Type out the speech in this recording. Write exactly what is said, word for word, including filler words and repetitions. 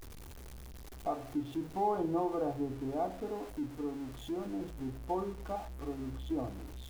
Participó en obras de teatro y producciones de Polka Producciones.